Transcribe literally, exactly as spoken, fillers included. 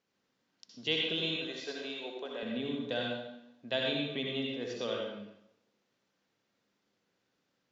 Jacqueline recently opened a new Daging Penyet restaurant.